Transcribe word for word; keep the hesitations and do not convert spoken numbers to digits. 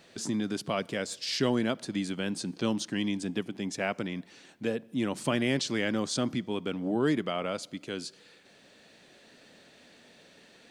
listening to this podcast, showing up to these events and film screenings and different things happening, that, you know, financially, I know some people have been worried about us because